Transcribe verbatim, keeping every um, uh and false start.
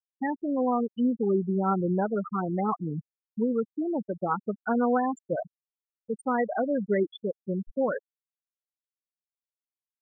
Passing along easily beyond another high mountain, we were soon at the dock of Unalaska, beside other great ships in port.